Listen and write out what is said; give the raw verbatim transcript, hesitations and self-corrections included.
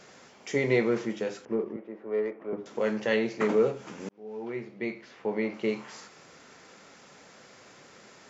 three neighbours which are close, which is very close. One Chinese neighbour who always bakes for me cakes.